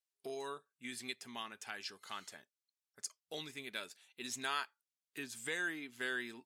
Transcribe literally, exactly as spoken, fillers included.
or using it to monetize your content. That's the only thing it does. It is not, it is very, very